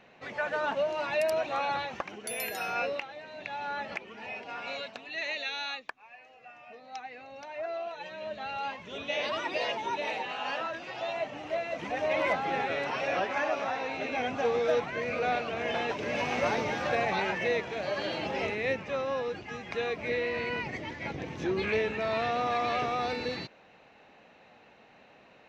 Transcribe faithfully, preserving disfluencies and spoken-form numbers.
जोत जगे झूलेलाल।